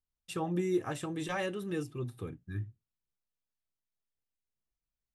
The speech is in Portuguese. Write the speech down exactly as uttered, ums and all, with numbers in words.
Xiaomi, a Xiaomi já é dos mesmos produtores, né?